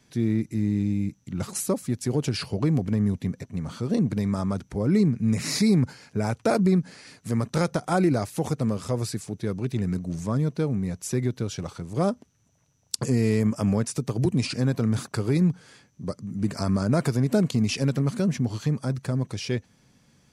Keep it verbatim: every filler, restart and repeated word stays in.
היא לחשוף יצירות של שחורים או בני מיעוטים אתניים אחרים, בני מעמד פועלים, נכים, להט"בים, ומטרת העל היא להפוך את המרחב הספרותי הבריטי למגוון יותר ומייצג יותר של החברה. המועצת התרבות נשענת על מחקרים, המענק הזה ניתן כי היא נשענת על מחקרים שמוכיחים עד כמה קשה